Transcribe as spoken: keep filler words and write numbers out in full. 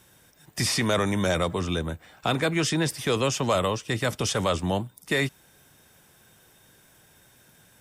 τη σήμερον ημέρα, όπως λέμε. Αν κάποιος είναι στοιχειωδώς σοβαρός και έχει αυτοσεβασμό και έχει